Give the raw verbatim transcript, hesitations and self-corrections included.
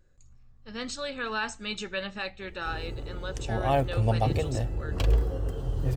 Eventually, her last major benefactor died and left her with no financial support.